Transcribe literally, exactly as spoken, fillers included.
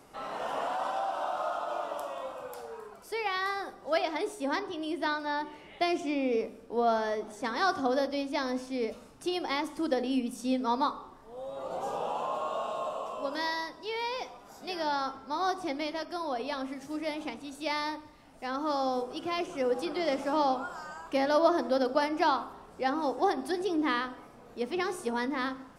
虽然我也很喜欢听尼桑呢，但是我想要投的对象是 Team S 二 的李雨琦、毛毛。我们因为那个毛毛前辈，他跟我一样是出身陕西西安，然后一开始我进队的时候，给了我很多的关照，然后我很尊敬他，也非常喜欢他，